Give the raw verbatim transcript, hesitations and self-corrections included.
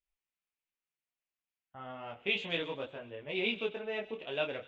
हाँ, फिश मेरे को पसंद है। मैं यही सोच रहा था यार कुछ अलग रखूँ।